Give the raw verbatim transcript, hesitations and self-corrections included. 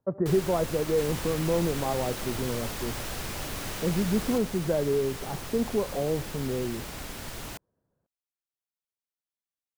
interrupted his life that day, and for a moment my life was interrupted. As ridiculous as that is, I think we're all familiar